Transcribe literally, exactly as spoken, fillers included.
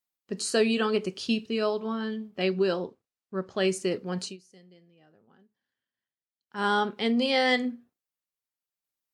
But so you don't get to keep the old one, they will replace it once you send in the other one. Um, and then